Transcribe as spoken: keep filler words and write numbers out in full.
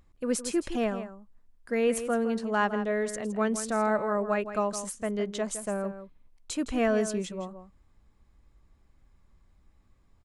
It was too pale, grays flowing into lavenders and one star or a white gull suspended just so, too pale as usual.